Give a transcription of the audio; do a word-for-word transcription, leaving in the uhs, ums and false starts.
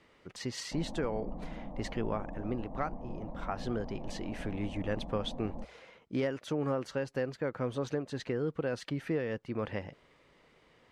til sidste år. Det skriver Almindelig Brand i en pressemeddelelse ifølge Jyllandsposten. I alt to hundrede og halvtreds danskere kom så slemt til skade på deres skiferie, at de måtte have